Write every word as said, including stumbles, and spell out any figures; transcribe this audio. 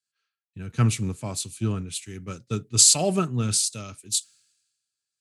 You know, it comes from the fossil fuel industry, but the the solventless stuff, it's